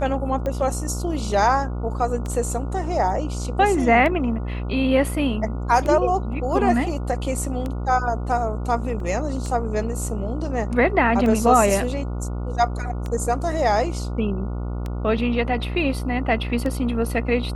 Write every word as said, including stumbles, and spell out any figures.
esperando alguma pessoa se sujar por causa de sessenta reais. Tipo Pois assim, é, menina. E assim, é cada que ridículo, loucura né? que, tá, que esse mundo tá, tá, tá vivendo. A gente tá vivendo nesse mundo, né? A Verdade, amigo. pessoa se Olha, sujeita se sujar por causa de sessenta reais. sim. Hoje em dia tá difícil, né? Tá difícil assim de você acreditar